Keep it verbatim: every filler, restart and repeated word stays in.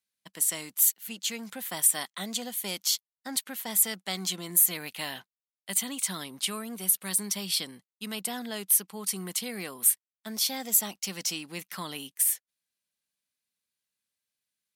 Episodes featuring Professor Angela Fitch and Professor Benjamin Sirica. At any time during this presentation, you may download supporting materials and share this activity with colleagues.